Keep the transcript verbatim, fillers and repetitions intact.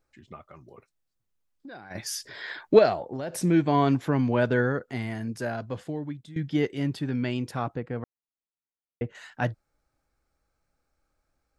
Just knock on wood. Nice. Well, let's move on from weather. And uh, before we do get into the main topic of our day, I